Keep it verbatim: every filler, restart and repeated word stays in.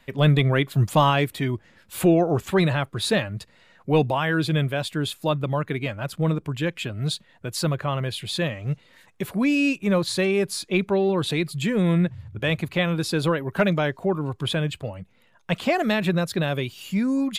lending rate from five to four or three and a half percent. Will buyers and investors flood the market again? That's one of the projections that some economists are saying. If we, you know, say it's April or say it's June, the Bank of Canada says, all right, we're cutting by a quarter of a percentage point. I can't imagine that's going to have a huge